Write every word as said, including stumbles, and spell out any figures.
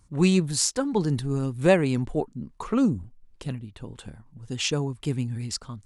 "We've stumbled into a very important clue," Kennedy told her, with a show of giving her his confidence.